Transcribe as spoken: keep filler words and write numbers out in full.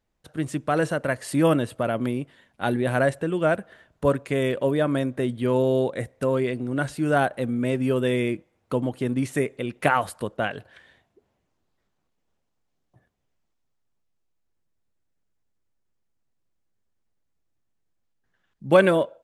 principales atracciones para mí al viajar a este lugar, porque obviamente yo estoy en una ciudad en medio de, como quien dice, el caos total. Bueno,